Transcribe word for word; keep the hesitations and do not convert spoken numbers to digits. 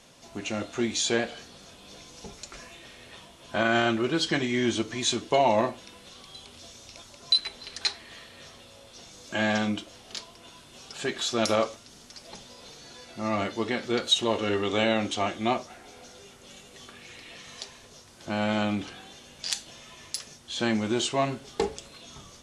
which I preset, and we're just going to use a piece of bar and fix that up. Alright, we'll get that slot over there and tighten up, and same with this one.